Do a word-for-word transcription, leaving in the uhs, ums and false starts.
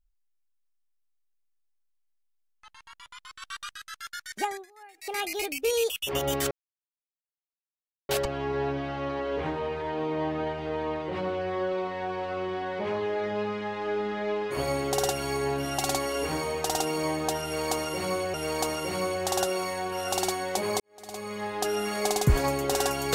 Young boy, can I get a beat?